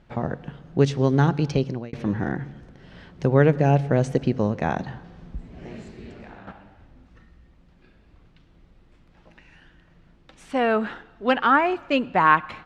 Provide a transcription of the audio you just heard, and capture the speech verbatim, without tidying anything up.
part, which will not be taken away from her. The word of God for us, the people of God. Thanks be to God. So when I think back